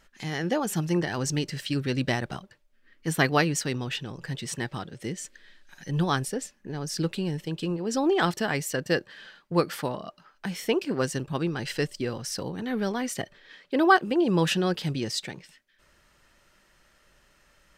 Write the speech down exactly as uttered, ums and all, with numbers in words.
And that was something that I was made to feel really bad about. It's like, why are you so emotional? Can't you snap out of this? Uh, no answers. And I was looking and thinking, it was only after I started work for, I think it was in probably my fifth year or so, and I realized that, you know what, being emotional can be a strength.